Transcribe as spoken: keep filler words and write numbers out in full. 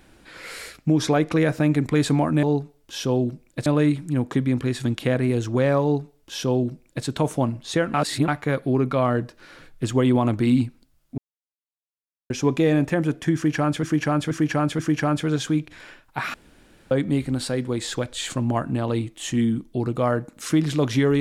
most likely, I think, in place of Martinelli. So it's really, you know, could be in place of Nketiah as well. So it's a tough one. Certainly, Saka, Odegaard is where you want to be. So again, in terms of two free transfer, free transfer, free transfer, free transfers this week, I about making a sideways switch from Martinelli to Odegaard. Feels luxurious.